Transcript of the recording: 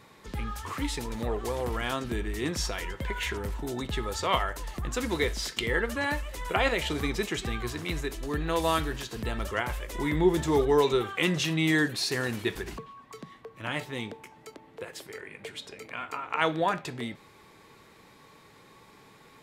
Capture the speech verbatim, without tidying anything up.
increasingly more well-rounded insight or picture of who each of us are. And some people get scared of that, but I actually think it's interesting because it means that we're no longer just a demographic. We move into a world of engineered serendipity. And I think that's very interesting. I, I want to be